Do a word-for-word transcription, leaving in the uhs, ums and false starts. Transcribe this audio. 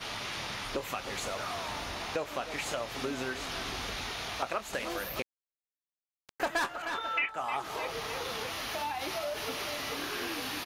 Go fuck yourself. Go fuck yourself, losers. Fuck it, I'm staying for it. Fuck off.